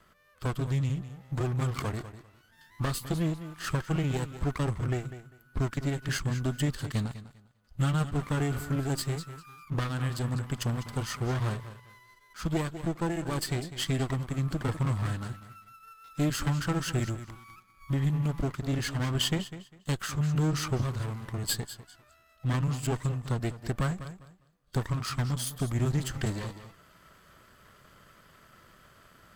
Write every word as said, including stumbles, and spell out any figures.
ততদিনই গোলমাল করে। বাস্তবে সকলেই এক প্রকার হলে প্রকৃতির একটি সৌন্দর্যই থাকে না। নানা প্রকারের ফুল গাছে বাগানের যেমন একটি চমৎকার শোভা হয়, শুধু এক প্রকারের গাছে সেই রকমটি কিন্তু কখনো হয় না। এই সংসারও সেই রূপ, বিভিন্ন প্রকৃতির সমাবেশে এক সুন্দর শোভা ধারণ করেছে। মানুষ যখন তা দেখতে পায় তখন সমস্ত বিরোধী ছুটে যায়।